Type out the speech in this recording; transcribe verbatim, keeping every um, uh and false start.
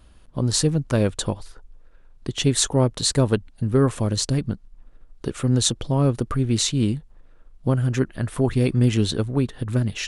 On the seventh day of Toth, the chief scribe discovered and verified a statement that from the supply of the previous year, one hundred forty-eight measures of wheat had vanished.